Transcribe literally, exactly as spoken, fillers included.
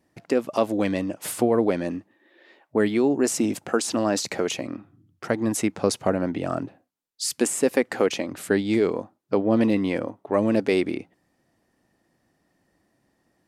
of women for women, where you'll receive personalized coaching, pregnancy, postpartum, and beyond. Specific coaching for you, the woman in you, growing a baby.